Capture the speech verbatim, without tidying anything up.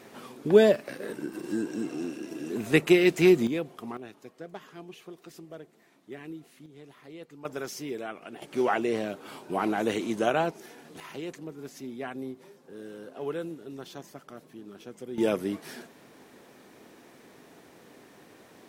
والذكاءات هذه يبقى معناها تتبعها مش في القسم برك، يعني في الحياة المدرسية نحكيو عليها وعن عليها إدارات الحياة المدرسية. يعني أولا النشاط الثقافي، النشاط الرياضي،